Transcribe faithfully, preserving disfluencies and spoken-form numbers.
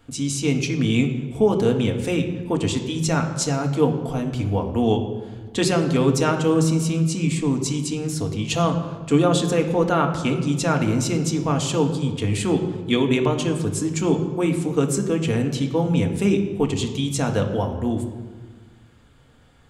基县居民获得免费或者是低价家用宽频网络。这项由加州新兴技术基金所提倡，主要是在扩大便宜价连线计划受益人数，由联邦政府资助，为符合资格人提供免费或者是低价的网络。